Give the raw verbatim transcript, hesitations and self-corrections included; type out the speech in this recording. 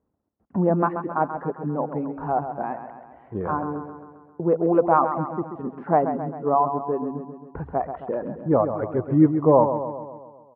we are massive advocates of not being perfect, yeah. and we're all about consistent trends rather than perfection. Yeah, like if you've got